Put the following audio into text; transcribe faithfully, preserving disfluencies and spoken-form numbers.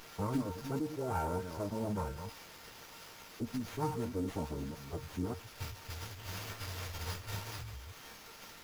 Science twenty-four hours total amount. If you suffer from something, object